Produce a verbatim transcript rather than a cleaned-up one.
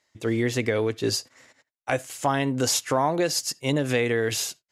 three years ago, which is I find the strongest innovators